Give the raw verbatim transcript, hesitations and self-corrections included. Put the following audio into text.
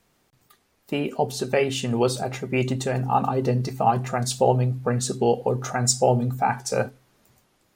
The observation was attributed to an unidentified transforming principle or transforming factor.